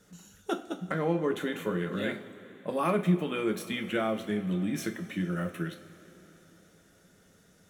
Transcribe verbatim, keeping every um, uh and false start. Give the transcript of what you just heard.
I got one more tweet for you, right? Yeah. A lot of people know that Steve Jobs named the Lisa computer after his